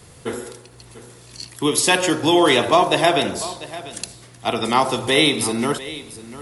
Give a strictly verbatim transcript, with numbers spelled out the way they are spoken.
who have set your glory above the heavens, out of the mouth of babes and nurses.